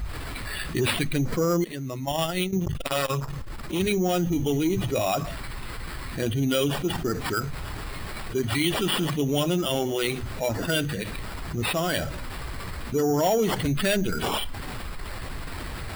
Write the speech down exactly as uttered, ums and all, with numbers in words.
is to confirm in the mind of anyone who believes God and who knows the Scripture that Jesus is the one and only authentic Messiah. There were always contenders.